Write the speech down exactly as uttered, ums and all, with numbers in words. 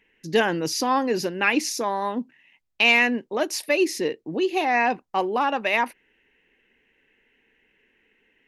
done. The song is a nice song, and let's face it, we have a lot of Af